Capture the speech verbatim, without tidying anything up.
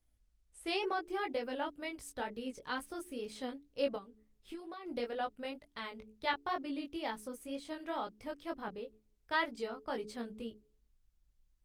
ସେ ମଧ୍ୟ development studies association ଏବଂ ହ୍ୟୁମାନ ଡେଭଲପମେଣ୍ଟ ଆଣ୍ଡ କ୍ୟାପାବିଲିଟି ଆସୋସିଏସନ୍‌ର ଅଧ୍ୟକ୍ଷ ଭାବେ କାର୍ଯ୍ୟ କରିଛନ୍ତି ।